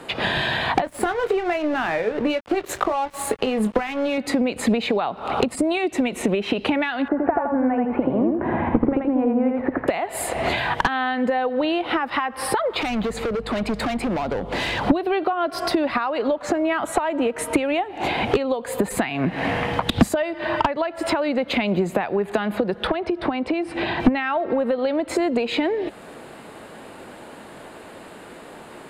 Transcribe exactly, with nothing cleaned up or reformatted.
As some of you may know, the Eclipse Cross is brand new to Mitsubishi. Well, it's new to Mitsubishi. It came out in two thousand eighteen. It's making a huge success. And uh, we have had some changes for the twenty twenty model. With regards to how it looks on the outside, the exterior, it looks the same. So I'd like to tell you the changes that we've done for the twenty twenties now with a limited edition.